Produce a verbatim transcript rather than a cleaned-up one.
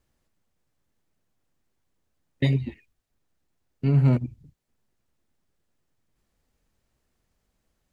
Entendi. Uhum.